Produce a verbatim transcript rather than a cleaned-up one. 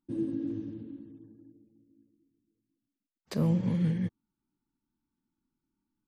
Don't